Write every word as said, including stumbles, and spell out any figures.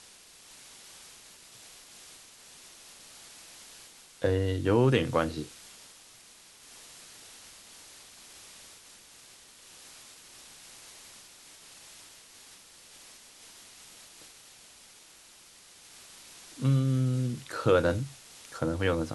诶，有点关系。嗯，可能可能会用得上。